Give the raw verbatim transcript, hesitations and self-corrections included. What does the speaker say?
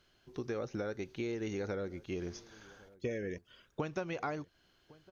tú te vas a la hora que quieres, llegas a la hora que quieres. Chévere. Cuéntame algo,